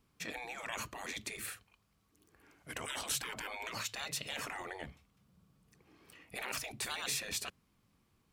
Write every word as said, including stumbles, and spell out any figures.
Een nieuw dag positief. Het orgel staat dan nog steeds in Groningen. In achttien tweeënzestig